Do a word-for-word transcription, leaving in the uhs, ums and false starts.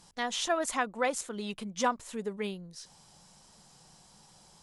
Now show us how gracefully you can jump through the rings.